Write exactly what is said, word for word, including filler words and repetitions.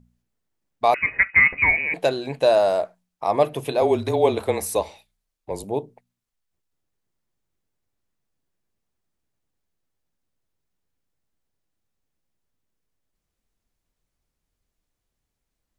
بعد انت اللي انت عملته في الاول ده هو اللي كان الصح. مظبوط.